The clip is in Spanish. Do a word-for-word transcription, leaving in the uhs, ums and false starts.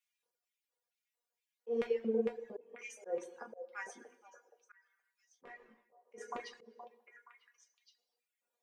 Eh, esto es tan fácil. Bueno, escucha.